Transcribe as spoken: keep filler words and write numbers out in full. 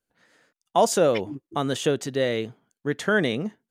Also on the show today, returning